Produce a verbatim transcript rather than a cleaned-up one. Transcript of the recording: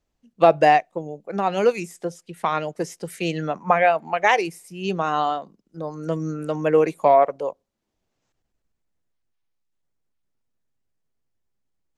Vabbè, comunque, no, non l'ho visto Schifano questo film, Maga- magari sì, ma non, non- non me lo ricordo.